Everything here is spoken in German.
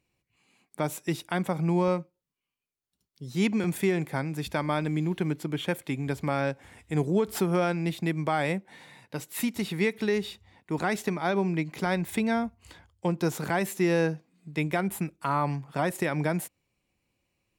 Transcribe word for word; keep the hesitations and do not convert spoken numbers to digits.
was ich einfach nur jedem empfehlen kann, sich da mal eine Minute mit zu beschäftigen, das mal in Ruhe zu hören, nicht nebenbei. Das zieht dich wirklich, du reichst dem Album den kleinen Finger und das reißt dir den ganzen Arm, reißt dir am ganzen